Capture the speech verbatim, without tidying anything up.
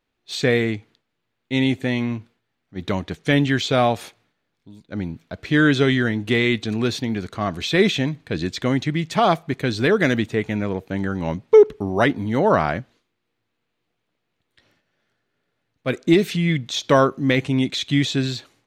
say anything. I mean, don't defend yourself. I mean, appear as though you're engaged and listening to the conversation, because it's going to be tough, because they're going to be taking their little finger and going boop right in your eye. But if you start making excuses